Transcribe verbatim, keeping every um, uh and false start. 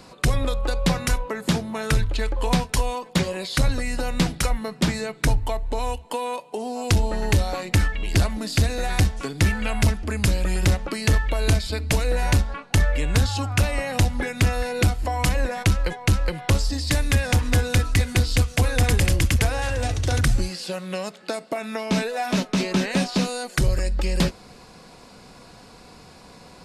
Cuando te pones perfume Dolce Coco, quieres salida, nunca me pides poco a poco. Uh, ay, mi damisela, terminamos el primero y rápido para la secuela. Tiene su callejón, viene de la favela, en, en posiciones donde le tiene secuela. Le gusta darle hasta el piso, no está pa' novela. No quiere eso de flores, quiere